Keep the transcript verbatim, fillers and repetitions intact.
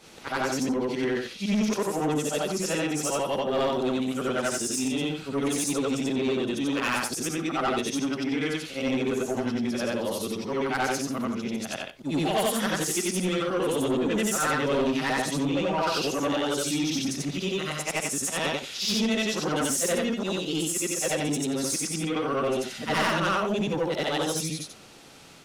Caso me bloqueie, e por favor, if I do say anything about well, when you program this evening, we're going to see those in the two apps, specifically about the two computers, and with the four computers as well. So the program has from computing that. We also have the sixteen minute hurdle on the women's side, where we had to make Marshall from L S U, she was competing at Texas Tech. She managed to run seven point eight six seven in those sixteen minute hurdles, and that not only broke L S U's